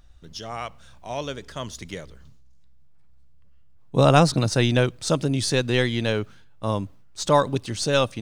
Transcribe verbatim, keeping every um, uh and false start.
the job, all of it comes together. Well, and I was going to say, you know, something you said there, you know, um, start with yourself. You